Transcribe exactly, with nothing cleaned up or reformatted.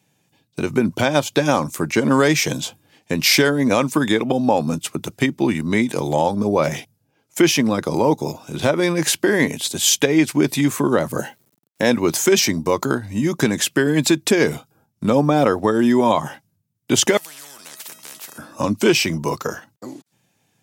that have been passed down for generations and sharing unforgettable moments with the people you meet along the way. Fishing like a local is having an experience that stays with you forever. And with Fishing Booker, you can experience it too, no matter where you are. Discover your next adventure on Fishing Booker.